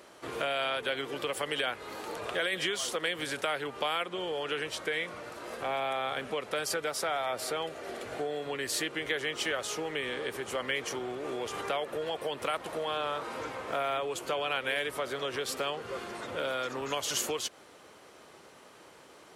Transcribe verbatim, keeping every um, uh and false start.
uh, de agricultura familiar. E além disso, também visitar Rio Pardo, onde a gente tem a importância dessa ação com o município em que a gente assume efetivamente o, o hospital com um contrato com a, a, o Hospital Ananelli, fazendo a gestão uh, no nosso esforço.